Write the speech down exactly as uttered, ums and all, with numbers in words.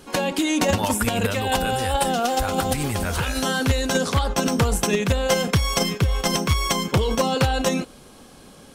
موقعنا نقطة نت تقديم نظر